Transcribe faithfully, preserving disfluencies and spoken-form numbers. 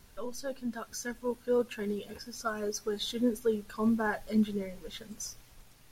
It also conducts several field training exercises where students lead combat engineering missions.